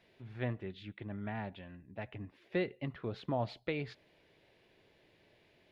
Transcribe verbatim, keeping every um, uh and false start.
vintage you can imagine that can fit into a small space.